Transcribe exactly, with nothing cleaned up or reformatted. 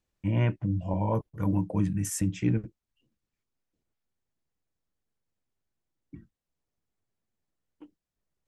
tempo, um hobby, alguma coisa nesse sentido?